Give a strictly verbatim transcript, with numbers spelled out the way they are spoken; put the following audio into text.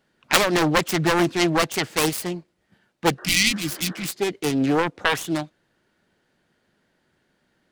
I don't know what you're going through, what you're facing, but God is interested in your personal